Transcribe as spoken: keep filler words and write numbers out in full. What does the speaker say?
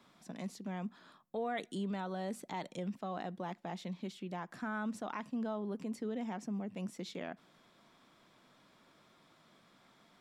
on Instagram, or email us at info at black fashion history dot com so I can go look into it and have some more things to share.